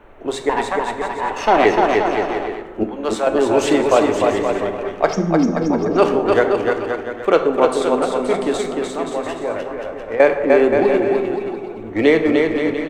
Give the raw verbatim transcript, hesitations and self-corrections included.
Musik musik şahane. Bunda sadece Rusya ifade ediyor. Açın açın açın. Nasıl olacak? Fırat'ın batısı Türkiye'si başlayarak. Eğer bu güneye güneye